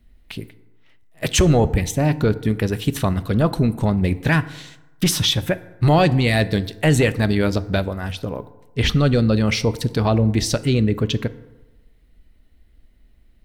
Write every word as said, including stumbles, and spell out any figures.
Egy csomó pénzt elköltünk, ezek itt vannak a nyakunkon, még drá, vissza se fe, majd mi eldöntjük, ezért nem jó az a bevonás dolog. És nagyon-nagyon sok cégtől hallom vissza, én, hogy csak